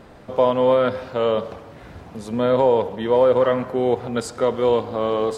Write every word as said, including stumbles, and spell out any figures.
Pánové, z mého bývalého ranku dneska byl